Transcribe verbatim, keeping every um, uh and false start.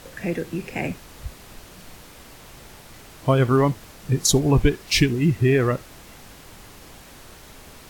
dot co dot U K. Hi everyone, it's all a bit chilly here at